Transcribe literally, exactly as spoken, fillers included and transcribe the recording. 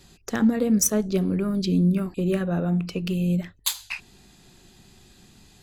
Tamale musajja mulungi nnyo eri abo abamutegeera.